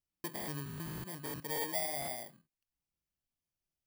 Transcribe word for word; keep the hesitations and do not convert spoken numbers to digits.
dentro de la